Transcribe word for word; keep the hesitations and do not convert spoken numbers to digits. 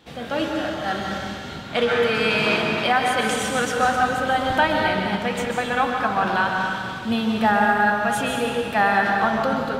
toitjatel, eriti jah, sellises suures kohas nagu seda on ju Tallinn, et võiks seda palju rohkem olla ning basiilik on tuntud